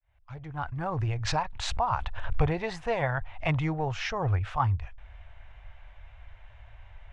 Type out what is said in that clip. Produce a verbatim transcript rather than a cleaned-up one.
I do not know the exact spot, but it is there, and you will surely find it.